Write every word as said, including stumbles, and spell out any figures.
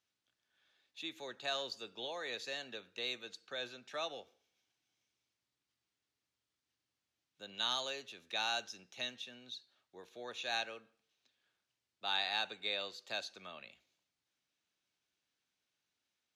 She foretells the glorious end of David's present trouble. The knowledge of God's intentions were foreshadowed by Abigail's testimony.